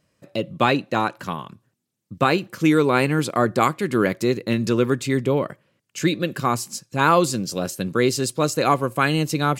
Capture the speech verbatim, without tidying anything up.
at Byte dot com. Byte clear aligners are doctor-directed and delivered to your door. Treatment costs thousands less than braces, plus they offer financing options